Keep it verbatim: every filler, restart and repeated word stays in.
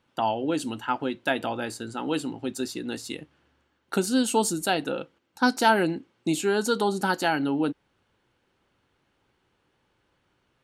刀，为什么他会带刀在身上，为什么会这些那些。可是说实在的，他家人，你觉得这都是他家人的问题？